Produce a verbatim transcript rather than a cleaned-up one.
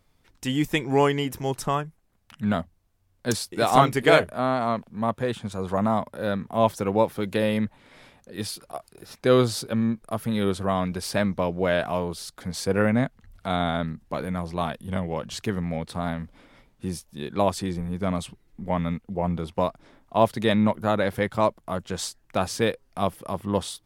Do you think Roy needs more time? No. It's, it's time um, to go. Yeah, uh, my patience has run out. Um, after the Watford game, it's, uh, there was, um, I think it was around December where I was considering it. Um, but then I was like, you know what, just give him more time. He's last season he done us one wonders. But after getting knocked out of the F A Cup, I just that's it. I've I've lost